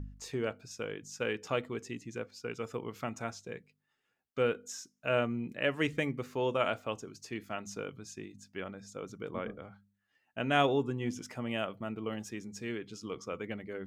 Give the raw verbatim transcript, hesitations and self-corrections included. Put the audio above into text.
two episodes. So Taika Waititi's episodes I thought were fantastic. But um, everything before that, I felt it was too fan servicey, to be honest. I was a bit like, uh. And now all the news that's coming out of Mandalorian season two, it just looks like they're going to go